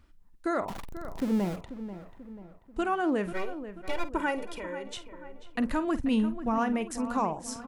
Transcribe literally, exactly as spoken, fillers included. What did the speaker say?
Girl, girl, to the maid. To the maid. To the maid. Put on a livery, get up behind the carriage, and come with me while I make some calls.